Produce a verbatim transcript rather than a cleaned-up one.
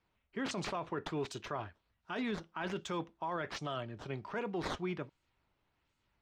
Here's some software tools to try. I use iZotope R X nine. It's an incredible suite of